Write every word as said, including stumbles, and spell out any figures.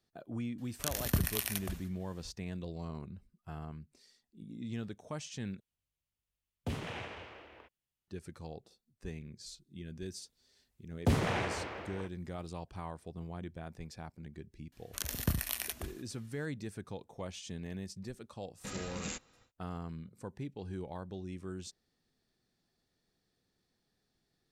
we we felt like the book needed to be more of a standalone. Um, you know, the question, difficult things. You know, this. You know, if God is good and God is all powerful, then why do bad things happen to good people? It's a very difficult question, and it's difficult for um, for people who are believers.